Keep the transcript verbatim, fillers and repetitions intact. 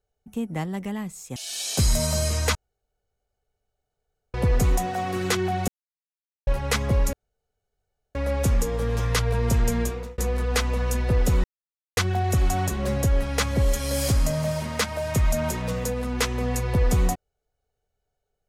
che dalla galassia.